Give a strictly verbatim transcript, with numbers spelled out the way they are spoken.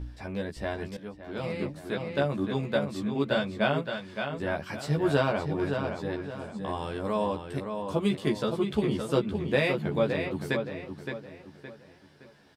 작년에 제안을 드렸고요. 예. 녹색당, 노동당, 진보당이랑 이제 같이 해보자라고 해서 이제 어, 여러 테, 커뮤니케이션 소통이 있었는데 결과적으로 녹색 녹색